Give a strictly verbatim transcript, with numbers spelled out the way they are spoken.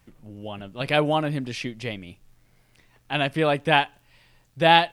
one of like I wanted him to shoot Jamie, and I feel like that that